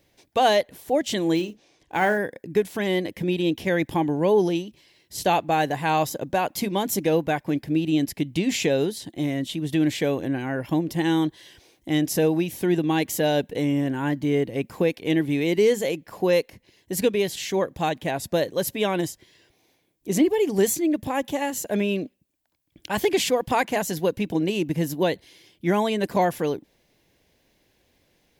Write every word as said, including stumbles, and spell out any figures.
But fortunately, our good friend, comedian Carrie Pomeroli, stopped by the house about two months ago, back when comedians could do shows, and she was doing a show in our hometown. And so we threw the mics up, and I did a quick interview. It is a quick, this is going to be a short podcast, but let's be honest. Is anybody listening to podcasts? I mean, I think a short podcast is what people need, because what, you're only in the car for